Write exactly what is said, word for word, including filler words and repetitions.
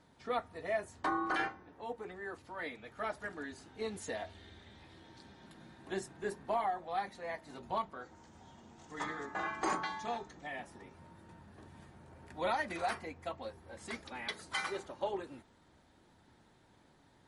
truck that has an open rear frame. The crossmember is inset. This, this bar will actually act as a bumper for your tow capacity. What I do, I take a couple of uh, C-clamps just to hold it in